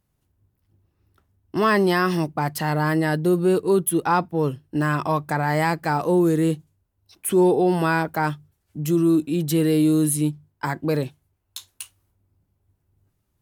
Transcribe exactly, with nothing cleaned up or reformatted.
Nwanyị ahụ kpachara anya dobe otu apụl na ọkara ya ka o were tụọ ụmụaka jụrụ ijere ya ozi akpịrị.